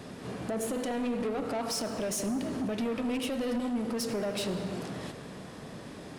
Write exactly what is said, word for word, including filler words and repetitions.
That's the time you give a cough suppressant, but you have to make sure there is no mucus production.